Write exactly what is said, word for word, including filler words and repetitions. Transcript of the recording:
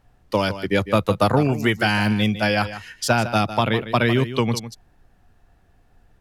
toi, että piti ottaa tota ruuviväänintä ja säätää pari, pari juttua, mutta